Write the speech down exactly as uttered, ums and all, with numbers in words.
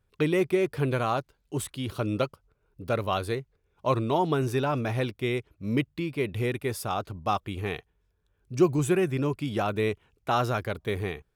قلعے کے کھنڈرات، اس کی خندق، دروازے اور نو منزلہ محل کے مٹی کے ڈھیر کے ساتھ باقی ہیں، جو گزرے دنوں کی یادیں تازہ کرتے ہیں۔